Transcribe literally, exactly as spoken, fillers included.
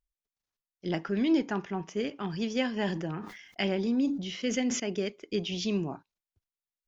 La commune est implantée en Rivière-Verdun, à la limite du Fezensaguet et du Gimois.